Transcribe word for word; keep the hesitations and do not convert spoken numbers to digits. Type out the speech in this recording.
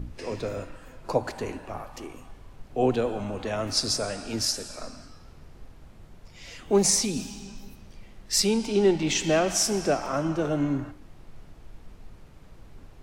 Oder Cocktailparty. Oder, um modern zu sein, Instagram. Und Sie, sind Ihnen die Schmerzen der anderen